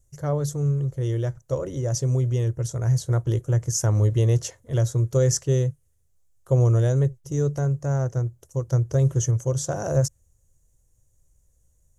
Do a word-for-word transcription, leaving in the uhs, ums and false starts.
Cabo es un increíble actor y hace muy bien el personaje. Es una película que está muy bien hecha. El asunto es que como no le han metido tanta, tan- for- tanta inclusión forzada,